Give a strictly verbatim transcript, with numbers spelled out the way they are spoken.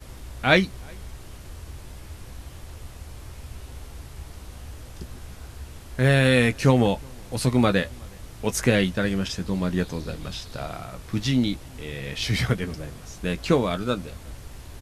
はい。えー、今日も遅くまでお付き合いいただきましてどうもありがとうございました。無事に、えー、終了でございますね。今日はあれなんだよ。